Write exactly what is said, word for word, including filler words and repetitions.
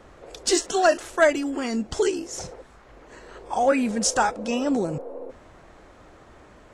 Just let Freddy win, please. I'll even stop gambling.